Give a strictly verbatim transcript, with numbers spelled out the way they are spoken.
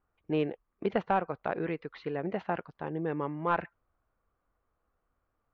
niin mitä se tarkoittaa yrityksille ja mitä se tarkoittaa nimenomaan markkinoille?